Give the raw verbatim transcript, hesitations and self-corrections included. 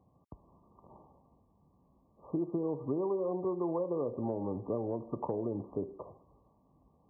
She feels really under the weather at the moment and wants to call in sick.